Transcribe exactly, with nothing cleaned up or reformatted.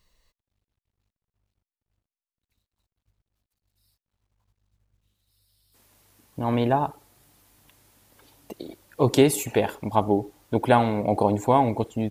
Non mais là, ok, super, bravo. Donc là, on- encore une fois, on continue